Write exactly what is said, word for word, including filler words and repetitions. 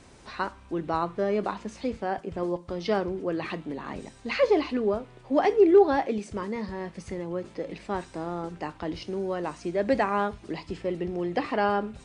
والبعض يبعث صحيفة إذا وقع جاره ولا حد من العائلة. الحاجة الحلوة هو أن اللغة اللي سمعناها في السنوات الفارطة متاع قال شنو العصيدة بدعة والاحتفال بالمولد حرام